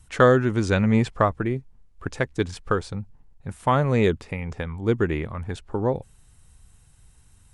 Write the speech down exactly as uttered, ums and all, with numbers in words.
charge of his enemy's property, protected his person, and finally obtained him liberty on his parole.